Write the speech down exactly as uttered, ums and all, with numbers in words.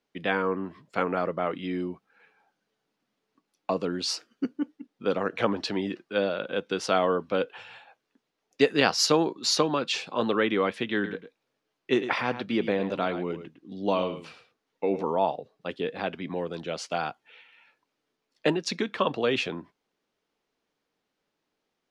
you down, found out about you, others that aren't coming to me uh, at this hour. But yeah, so so much on the radio. I figured it had to be a band that I would love overall. Like it had to be more than just that. And it's a good compilation.